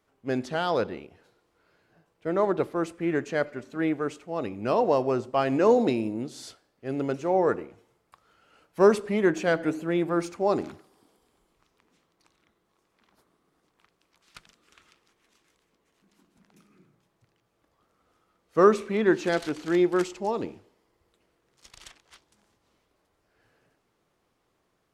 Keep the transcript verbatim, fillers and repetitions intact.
mentality. Turn over to First Peter chapter three, verse twenty. Noah was by no means in the majority. First Peter chapter three, verse twenty. First Peter chapter three, verse twenty.